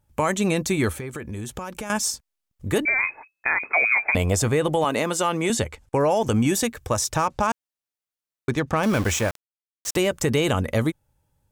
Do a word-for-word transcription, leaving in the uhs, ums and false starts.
Barging into your favorite news podcasts? Good is available on Amazon Music for all the music plus top podcasts with your Prime membership. Stay up to date on every